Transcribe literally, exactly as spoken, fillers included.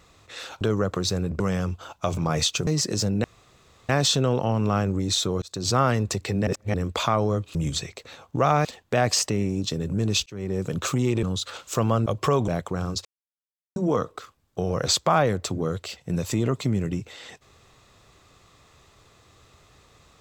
The represented program of MaestroBase is a na- national online resource designed to connect and empower music, rise backstage and administrative and creative from under program backgrounds. You work or aspire to work in the theater community.